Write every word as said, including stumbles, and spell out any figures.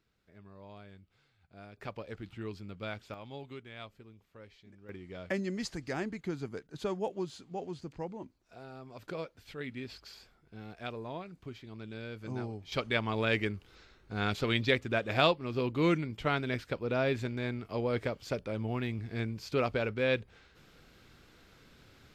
M R I and uh, a couple of epidurals in the back. So I'm all good now, feeling fresh and ready to go. And you missed a game because of it. So what was what was the problem? Um, I've got three discs uh, out of line, pushing on the nerve, and oh. that shot down my leg. And uh, so we injected that to help, and it was all good, and trained the next couple of days. And then I woke up Saturday morning and stood up out of bed.